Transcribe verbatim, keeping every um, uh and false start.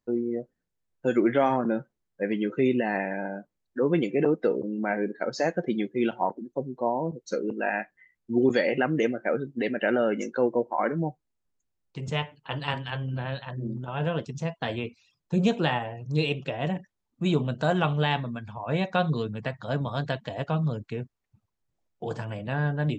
hơi hơi rủi ro nữa. Tại vì nhiều khi là đối với những cái đối tượng mà khảo sát á, thì nhiều khi là họ cũng không có thực sự là vui vẻ lắm để mà khảo để mà trả lời những câu câu hỏi, đúng không? Chính xác, anh anh anh Ừ. anh nói rất là chính xác. Tại vì thứ nhất là như em kể đó, ví dụ mình tới Lân La mà mình hỏi á, có người người ta cởi mở người ta kể, có người kiểu ủa thằng này nó nó điều